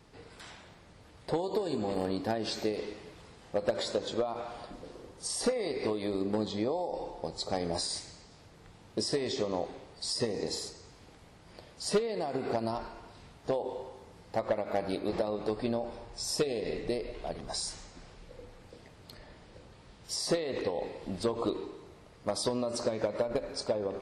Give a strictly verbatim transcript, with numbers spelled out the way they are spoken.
尊いものに対して私たちは聖という文字を使います。聖書の聖です。聖なるかなと高らかに歌う時の聖であります。聖と俗、まあ、そんな使い方で使い分